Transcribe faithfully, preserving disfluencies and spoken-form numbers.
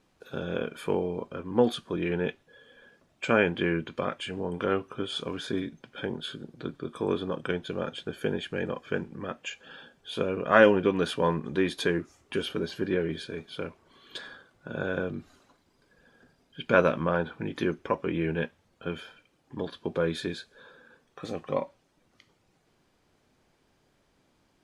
uh, for a multiple unit, try and do the batch in one go, because obviously the paints, the, the colours are not going to match, the finish may not fin match. So I only done this one, these two, just for this video, you see. So um, just bear that in mind when you do a proper unit of multiple bases, because I've got